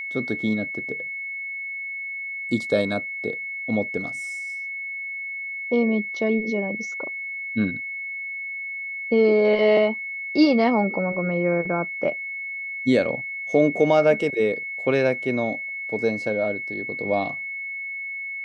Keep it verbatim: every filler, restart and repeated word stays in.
ちょっと気になってて、行きたいなって思ってます。えーめっちゃいいじゃないですか。うん。えー、いいね、香港のごめいろいろあって。いいやろ。本コマだけでこれだけのポテンシャルあるということは、